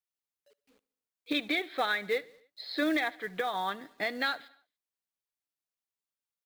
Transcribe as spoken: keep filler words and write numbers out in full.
He did find it soon after dawn, and not